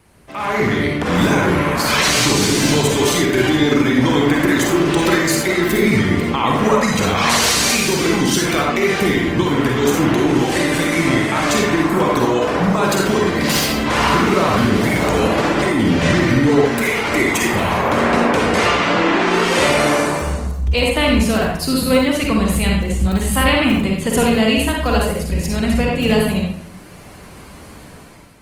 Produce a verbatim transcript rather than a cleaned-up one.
A M Lares, noventa y siete D R noventa y tres punto tres F M, Aguadilla, y W Z E T noventa y dos punto uno F M H D cuatro, Mayagüez. Radio Grito, el medio que te lleva. Esta emisora, sus dueños y comerciantes no necesariamente se solidarizan con las expresiones vertidas en